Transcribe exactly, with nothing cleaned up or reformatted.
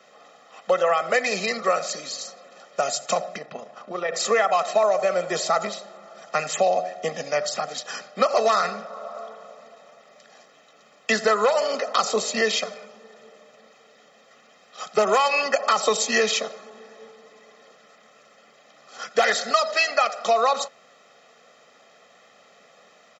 But there are many hindrances that stop people. We'll x-ray about four of them in this service and four in the next service. Number one is the wrong association. The wrong association. There is nothing that corrupts